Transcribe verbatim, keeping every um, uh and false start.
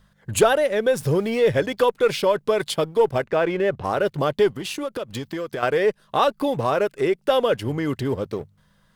જ્યારે M S ધોનીએ helicopter shot પર છગ્ગો ફટકારીને ભારત માટે વિશ્વ કપ જીત્યો ત્યારે આખું ભારત એકતામાં ઝૂમી ઉઠ્યું હતું.